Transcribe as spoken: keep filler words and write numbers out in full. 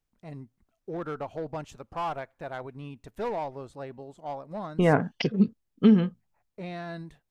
and ordered a whole bunch of the product that I would need to fill all those labels all at once. Yeah. Mm-hmm. And